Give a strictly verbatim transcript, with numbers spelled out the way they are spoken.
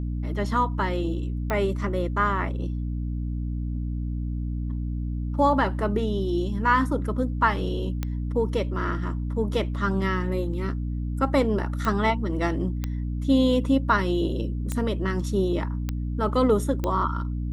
จะชอบไปไปทะเลใต้ พวกแบบกระบี่ล่าสุดก็เพิ่งไปภูเก็ตมาค่ะภูเก็ตพังงาอะไรอย่างเงี้ยก็เป็นแบบครั้งแรกเหมือนกันที่ที่ไปเสม็ดนางชีอ่ะแล้วก็รู้สึกว่า